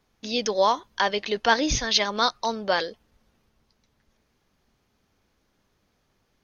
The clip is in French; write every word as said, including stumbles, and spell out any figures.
Ailier droit avec le Paris Saint-Germain Handball.